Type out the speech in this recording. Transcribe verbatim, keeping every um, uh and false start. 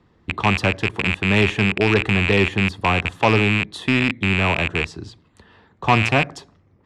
Be contacted for information or recommendations via the following two email addresses: contact